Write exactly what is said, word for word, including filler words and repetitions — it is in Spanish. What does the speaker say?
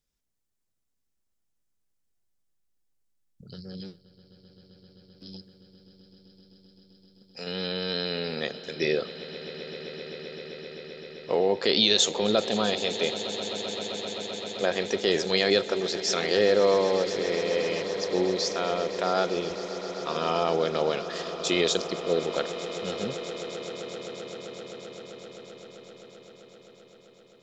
Mm, mm, entendido. Ok, y eso, ¿cómo es la tema de gente? La gente que es muy abierta a los extranjeros, eh, les gusta, tal. Ah, bueno, bueno. Sí, es el tipo de lugar. Ujú.